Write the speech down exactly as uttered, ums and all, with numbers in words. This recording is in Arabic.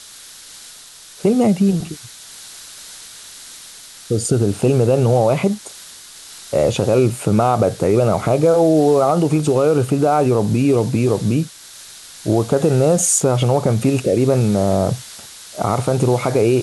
فيلم قديم كده. قصة الفيلم ده ان هو واحد آه، شغال في معبد تقريبا او حاجة، وعنده فيل صغير. الفيل ده قاعد يربيه يربيه يربيه. وكانت الناس عشان هو كان فيل تقريبا، آه، عارفه انت اللي هو حاجه ايه،